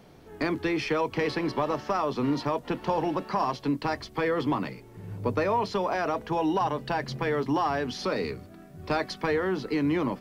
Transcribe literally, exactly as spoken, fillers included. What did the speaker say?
Empty shell casings by the thousands help to total the cost in taxpayers' money, but they also add up to a lot of taxpayers' lives saved. Taxpayers in uniform.